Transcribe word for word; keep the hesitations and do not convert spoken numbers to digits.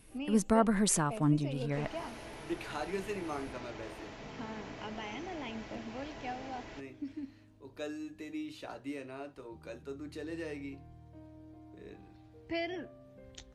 It was Barbara herself wanted you to hear it. भिखारियों से नहीं मांगता मैं पैसे। हाँ, अब आया ना लाइन पर, बोल क्या हुआ? नहीं, वो कल तेरी शादी है ना, तो कल तो तू चले जाएगी। फिर फिर